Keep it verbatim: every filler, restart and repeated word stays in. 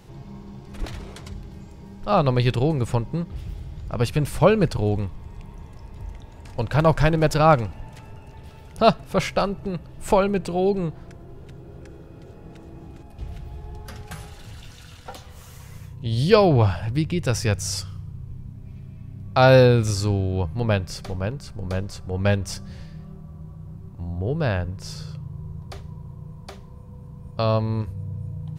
Ah, nochmal hier Drogen gefunden. Aber ich bin voll mit Drogen. Und kann auch keine mehr tragen. Ha, verstanden. Voll mit Drogen. Yo, wie geht das jetzt? Also, Moment, Moment, Moment, Moment. Moment. Ähm,